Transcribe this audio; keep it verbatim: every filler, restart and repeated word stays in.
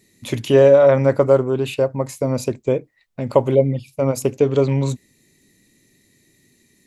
Türkiye her ne kadar böyle şey yapmak istemesek de, hani kabullenmek istemesek de biraz muz